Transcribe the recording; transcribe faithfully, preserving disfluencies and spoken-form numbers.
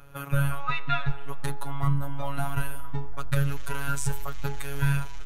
Los que comandamos la brea, pa' que lo crea hace falta que vea.